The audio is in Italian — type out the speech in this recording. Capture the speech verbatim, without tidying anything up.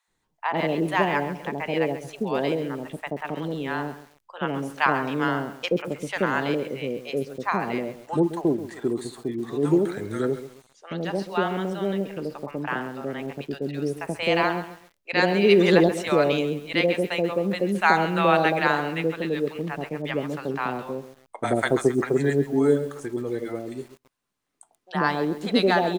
a A realizzare realizzare anche anche la la carriera carriera che che si si vuole vuole in in una una perfetta perfetta armonia armonia con la con la nostra nostra anima anima e e professionale professionale ed e e e sociale. sociale. Molto utile questo libro, lo devo prendere. Sono già su Amazon che lo sto comprando, non hai capito Giulio stasera? Grandi rivelazioni, direi che stai compensando alla grande con le due puntate che abbiamo saltato. Vabbè, fai così, prendine due, secondo le regali. Dai, ti regali